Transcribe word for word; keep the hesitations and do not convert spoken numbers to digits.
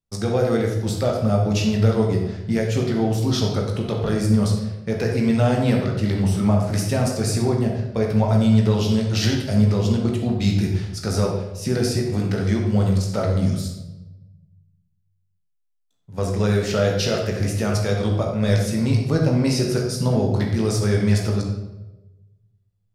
Разговаривали в кустах на обочине дороги, и я отчетливо услышал, как кто-то произнес: это именно они обратили мусульман в христианство сегодня, поэтому они не должны жить, они должны быть убиты, сказал Сираси в интервью Morning Star News. Возглавившая чарты христианская группа Mercy Me в этом месяце снова укрепила свое место в